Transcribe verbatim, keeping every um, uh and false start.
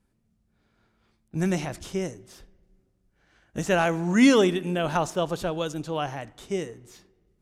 And then they have kids. They said, I really didn't know how selfish I was until I had kids.